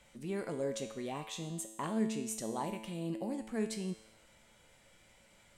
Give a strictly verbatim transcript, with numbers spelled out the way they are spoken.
Severe allergic reactions, allergies to lidocaine or the protein